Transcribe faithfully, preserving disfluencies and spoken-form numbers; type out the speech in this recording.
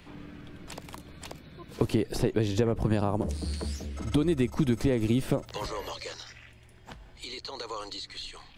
Ok, bah, j'ai déjà ma première arme. Donner des coups de clé à griffe. Bonjour Morgan. Il est temps d'avoir une discussion.